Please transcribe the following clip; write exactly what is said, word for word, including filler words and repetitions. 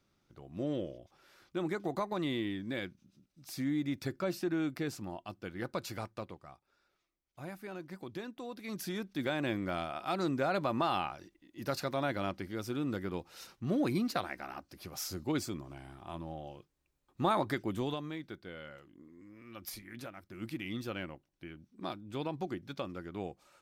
ども、でも結構過去にね、梅雨入り撤回してるケースもあったり、やっぱ違ったとか、あやふやな結構伝統的に梅雨っていう概念があるんであれば、まあ、致し方ないかなって気がするんだけど、もういいんじゃないかなって気はすごいするのね。あの、前は結構冗談めいてて、梅雨じゃなくて雨季でいいんじゃねえのっていう、まあ冗談っぽく言ってたんだけど、